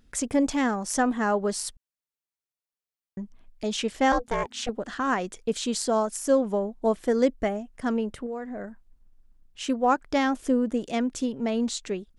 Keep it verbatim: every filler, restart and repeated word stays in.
Mexican town somehow was, and she felt that she would hide if she saw Silvio or Felipe coming toward her. She walked down through the empty main street,